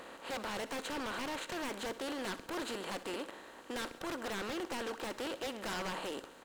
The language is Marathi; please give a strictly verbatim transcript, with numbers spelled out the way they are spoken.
हे भारताच्या महाराष्ट्र राज्यातील नागपूर जिल्ह्यातील नागपूर ग्रामीण तालुक्यातील एक गाव आहे.